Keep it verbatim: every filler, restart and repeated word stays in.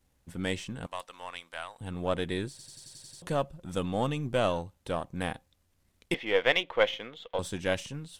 Information about the Morning Bell and what it is, look up the morning bell dot net. If you have any questions or suggestions